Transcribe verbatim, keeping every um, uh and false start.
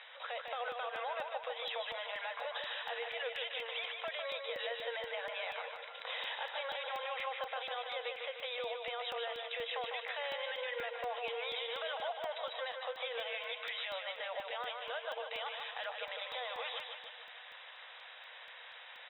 Par le Parlement, la proposition d'Emmanuel Macron avait fait l'objet d'une vive polémique la semaine dernière. Après une réunion d'urgence à Paris lundi avec sept pays européens sur la situation en Ukraine, Emmanuel Macron organise une nouvelle rencontre ce mercredi. Elle réunit plusieurs États européens et non européens, alors qu'américains et russes